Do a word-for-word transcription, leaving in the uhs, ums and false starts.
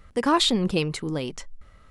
The caution came too late.